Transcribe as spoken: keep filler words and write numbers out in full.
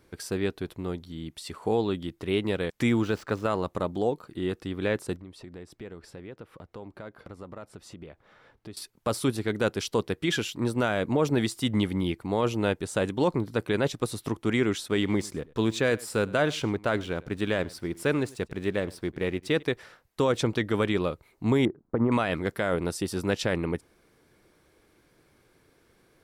Как советуют многие психологи, тренеры. Ты уже сказала про блог, и это является одним всегда из первых советов о том, как разобраться в себе. То есть, по сути, когда ты что-то пишешь, не знаю, можно вести дневник, можно писать блог, но ты так или иначе просто структурируешь свои мысли. Получается, дальше мы также определяем свои ценности, определяем свои приоритеты. То, о чем ты говорила, мы понимаем, какая у нас есть изначально мотивация.